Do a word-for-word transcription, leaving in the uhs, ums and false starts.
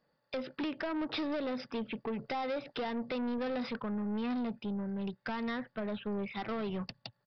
explica muchas de las dificultades que han tenido las economías latinoamericanas para su desarrollo.